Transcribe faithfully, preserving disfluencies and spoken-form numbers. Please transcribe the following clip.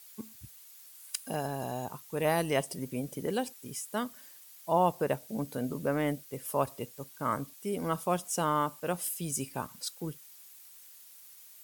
ehm, acquerelli e altri dipinti dell'artista, opere appunto indubbiamente forti e toccanti, una forza però fisica, scul